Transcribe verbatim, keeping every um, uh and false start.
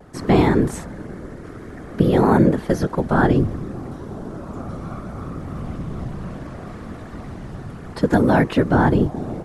spans beyond the physical body to the larger body.